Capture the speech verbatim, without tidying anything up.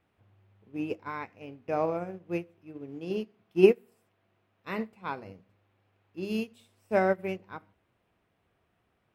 We are endowed with unique gifts and talent, each serving a